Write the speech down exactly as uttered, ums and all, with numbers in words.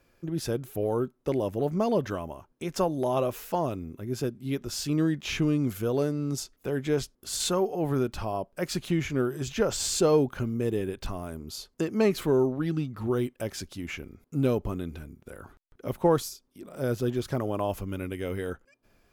to be said for the level of melodrama. It's a lot of fun. Like I said, you get the scenery chewing villains. They're just so over the top. Executioner is just so committed at times. It makes for a really great execution. No pun intended there. Of course, as I just kind of went off a minute ago here,